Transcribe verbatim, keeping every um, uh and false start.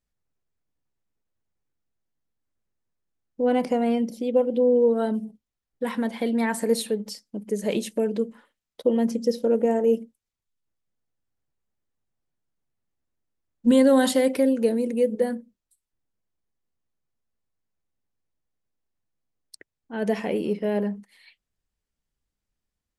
وانا كمان في برضو آم، لأحمد حلمي عسل اسود، ما بتزهقيش برضو طول ما انتي بتتفرجي عليه. ميدو مشاكل جميل جدا. اه ده حقيقي فعلا.